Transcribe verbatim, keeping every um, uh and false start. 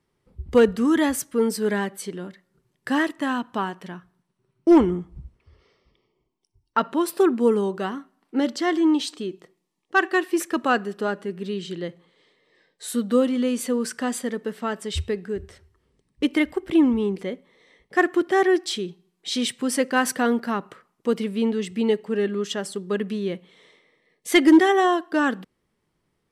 Pădurea spânzuraților. Cartea a patra. unu. Apostol Bologa mergea liniștit, parcă ar fi scăpat de toate grijile. Sudorile îi se uscaseră pe față și pe gât. Îi trecu prin minte că ar putea răci și își puse casca în cap, potrivindu-și bine curelușa sub bărbie. Se gândea la gardul